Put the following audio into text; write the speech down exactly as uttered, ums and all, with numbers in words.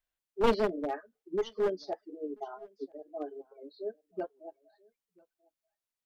Més enllà, vist començar a finalitzar el poder de la noblesa i el clergat.